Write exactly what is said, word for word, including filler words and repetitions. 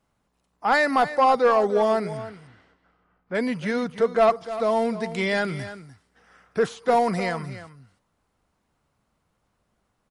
I and my Father are one. Then the Jews took up stones again to stone him.